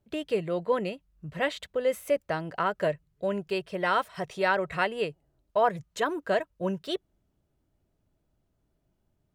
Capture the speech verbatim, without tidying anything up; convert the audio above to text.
T के लोगों ने भ्रष्ट पुलिस से तंग आकर उनके खिलाफ हथियार उठा लिए और जमकर उनकी